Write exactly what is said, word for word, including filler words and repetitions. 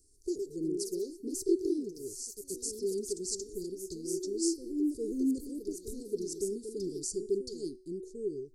The women's wealth must be boundless, exclaimed aristocratic dowagers, for whom the grip of poverty's bony fingers had been tight and cruel.